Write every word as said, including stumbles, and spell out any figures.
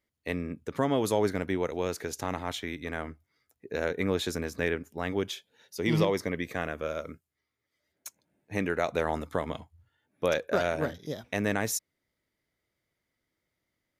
And the promo was always going to be what it was because Tanahashi, you know, uh, English isn't his native language. So he mm-hmm. was always going to be kind of uh, hindered out there on the promo. But, right, uh, right, yeah. And then I